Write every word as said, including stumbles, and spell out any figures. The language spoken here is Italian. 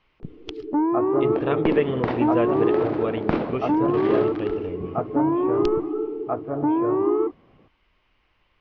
Entrambi vengono utilizzati per effettuare gli incroci ferroviari tra i treni. Attention. Attention.